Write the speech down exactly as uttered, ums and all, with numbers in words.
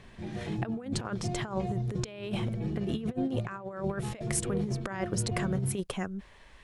and went on to tell that the day and even the hour were fixed when his bride was to come and seek him.